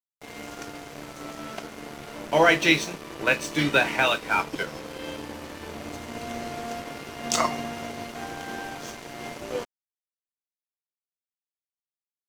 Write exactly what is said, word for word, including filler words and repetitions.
Alright, Jason, let's do the helicopter. Oh.